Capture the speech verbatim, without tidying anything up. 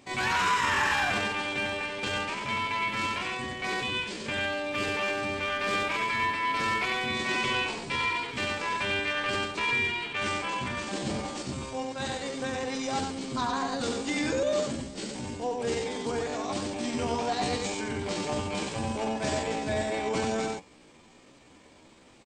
I love you. Oh baby, well, you know that it's true. Oh baby, baby, well.